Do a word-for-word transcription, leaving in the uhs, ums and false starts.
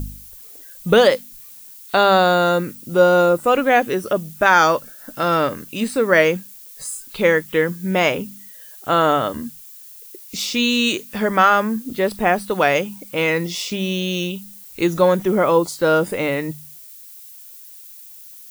But um, the photograph is about um, Issa Rae's character, May. Um, she, her mom just passed away, and she is going through her old stuff and